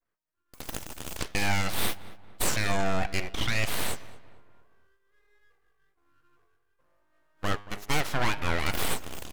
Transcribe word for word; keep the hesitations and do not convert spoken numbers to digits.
is to increase, well, it's not for right now, it's